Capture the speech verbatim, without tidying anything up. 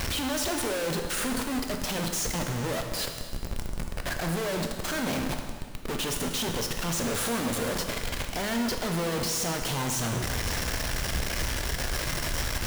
She must avoid frequent attempts at wit. Avoid punning, which is the cheapest possible form of wit, and avoid sarcasm.